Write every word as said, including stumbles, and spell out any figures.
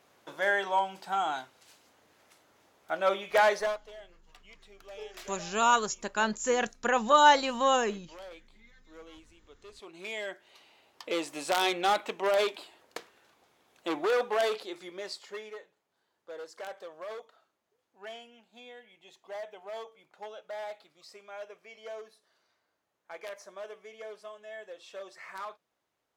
A very long time. I know you guys out there in YouTube land. Пожалуйста, концерт, проваливай. Real easy, but this one here is designed not to break. It will break if you mistreat it, but it's got the rope ring here. You just grab the rope, you pull it back. If you see my other videos, I got some other videos on there that shows how